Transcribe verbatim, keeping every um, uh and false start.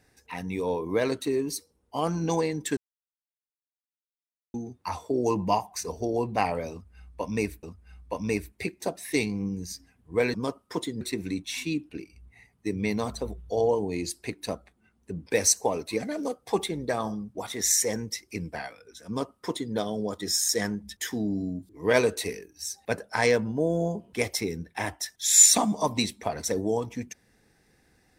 and your relatives, unknowing to a whole box, a whole barrel, but may but may have picked up things relatively, not put in relatively cheaply. They may not have always picked up the best quality. And I'm not putting down what is sent in barrels. I'm not putting down what is sent to relatives. But I am more getting at some of these products. I want you to